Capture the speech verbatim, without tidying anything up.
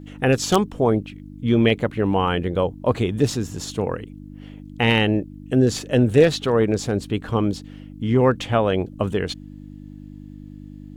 And at some point, you make up your mind and go, okay, this is the story. And and this and their story, in a sense, becomes your telling of theirs.